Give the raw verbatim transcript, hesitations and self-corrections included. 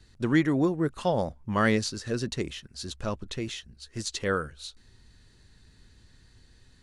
The reader will recall Marius's hesitations, his palpitations, his terrors.